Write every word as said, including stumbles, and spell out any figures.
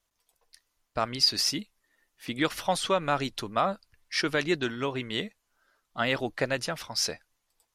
Parmi ceux-ci, figure François-Marie Thomas, chevalier de Lorimier, un héros canadien-français.